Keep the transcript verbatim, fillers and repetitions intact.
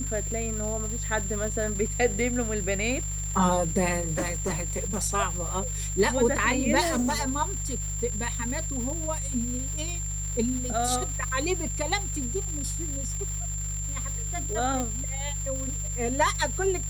فتلاقي إن هو ما فيش حد مثلًا بيتقدم له من البنات. آه ده ده ده هتبقى صعبة آه، لأ وتعالي متخيلة بقى بقى ال مامتِك تبقى حماته هو اللي إيه، اللي تشِد آه. عليه بالكلام تدّي له مش مش يا حبيبتي أنت واو! فُلان وال لأ كل